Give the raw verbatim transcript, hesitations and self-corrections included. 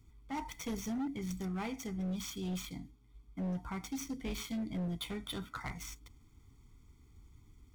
Baptism is the rite of initiation and the participation in the Church of Christ.